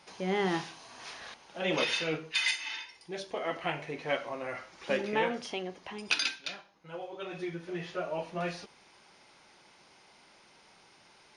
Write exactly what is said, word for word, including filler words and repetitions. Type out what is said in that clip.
Yeah. Anyway, so let's put our pancake out on our plate here. Mounting of the pancake. Yeah. Now what we're going to do to finish that off nice.